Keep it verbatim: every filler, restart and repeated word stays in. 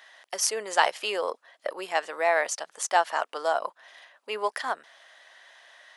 As soon as I feel that we have the rarest of the stuff out below, we will come.